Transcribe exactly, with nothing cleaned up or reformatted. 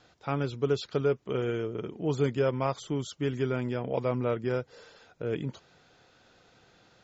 tanish bilish qilib o'ziga maxsus belgilangan odamlarga